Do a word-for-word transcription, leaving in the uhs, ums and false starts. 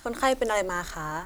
คนไข้เป็นอะไรมาคะ